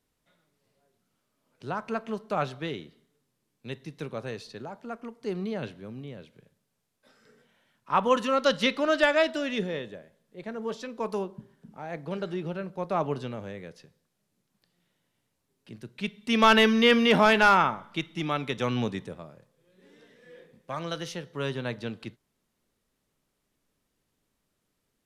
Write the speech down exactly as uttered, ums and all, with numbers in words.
লাখ লাখ লোক তো আসবেই, নেতৃত্বের কথা এসছে, লাখ লাখ লোক তো এমনি আসবে, অমনি আসবে। আবর্জনা তো যে কোনো জায়গায় তৈরি হয়ে যায়। এখানে বসছেন, কত এক ঘন্টা দুই ঘন্টা কত আবর্জনা হয়ে গেছে। কিন্তু কীর্তিমান এমনি এমনি হয় না, কীর্তিমানকে জন্ম দিতে হয়। বাংলাদেশের প্রয়োজন একজন